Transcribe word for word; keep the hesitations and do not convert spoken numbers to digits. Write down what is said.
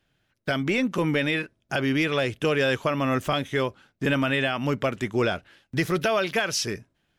también convenir a vivir la historia de Juan Manuel Fangio de una manera muy particular. Disfrutaba el Carce,